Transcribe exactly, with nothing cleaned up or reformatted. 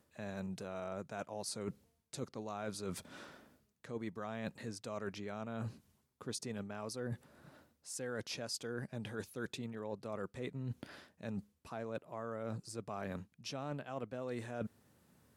and uh, that also took the lives of Kobe Bryant, his daughter Gianna, Christina Mauser, Sarah Chester, and her thirteen-year-old daughter Peyton, and pilot Ara Zabayan. John Altobelli had